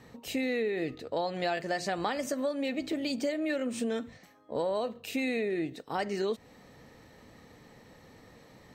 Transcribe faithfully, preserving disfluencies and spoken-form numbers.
Küt. Olmuyor arkadaşlar. Maalesef olmuyor. Bir türlü itemiyorum şunu. Hop küt. Hadi dostum.